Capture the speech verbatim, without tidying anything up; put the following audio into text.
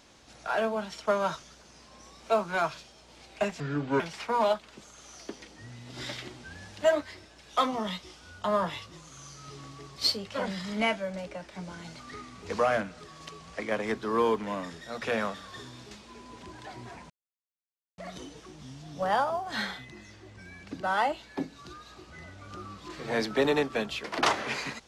I don't want to throw up. Oh, God. I th- want to throw up. No, I'm all right. I'm all right. She can oh. never make up her mind. Hey, Brian, I gotta hit the road, man. Okay, on. Well, goodbye. It has been an adventure.